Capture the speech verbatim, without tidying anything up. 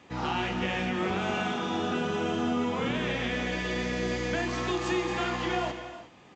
I can run away. Mensen, tot ziens, dankjewel.